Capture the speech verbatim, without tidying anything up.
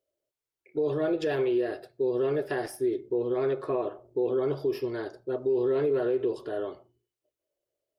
بحران جمعیت، بحران تحصیل، بحران کار، بحران خشونت و بحرانی برای دختران.